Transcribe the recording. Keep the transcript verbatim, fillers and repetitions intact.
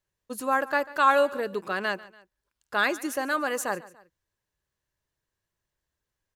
उजवाड काय काळोख रे दुकानांत, कांयच दिसना मरे सारकें.